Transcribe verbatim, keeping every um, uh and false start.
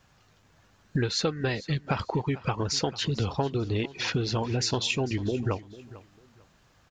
Le sommet est parcouru par un sentier de randonnée faisant l'ascension du mont Blanc.